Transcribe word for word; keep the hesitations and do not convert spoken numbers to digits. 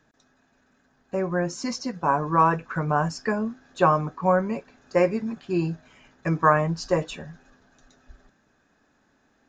They were assisted by Rod Cremasco, John McCormick, David McKee and Brian Stecher.